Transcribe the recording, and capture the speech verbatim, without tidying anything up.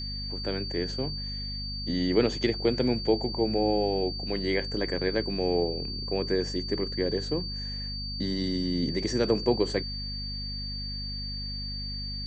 justamente eso. Y bueno, si quieres cuéntame un poco cómo, cómo llegaste a la carrera, cómo, cómo te decidiste por estudiar eso y de qué se trata un poco. O sea,